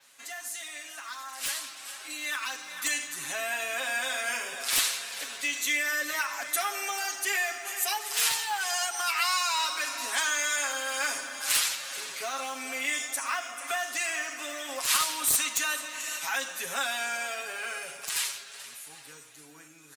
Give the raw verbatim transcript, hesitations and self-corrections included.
العالم يعددها الدجيل اعتمرت بفضل معابدها الكرم يتعبد بروحه وسجد عدها الفقد